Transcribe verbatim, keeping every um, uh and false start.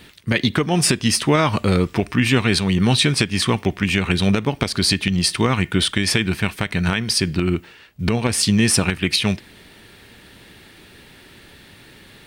Bah, il commande cette histoire euh, pour plusieurs raisons. Il mentionne cette histoire pour plusieurs raisons. D'abord parce que c'est une histoire et que ce qu'essaye de faire Fackenheim, c'est de, d'enraciner sa réflexion